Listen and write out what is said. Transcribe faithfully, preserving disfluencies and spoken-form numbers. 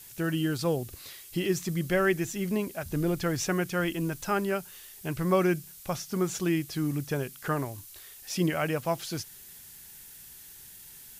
thirty years old. He is to be buried this evening at the military cemetery in Netanya and promoted posthumously to lieutenant colonel. Senior I D F officers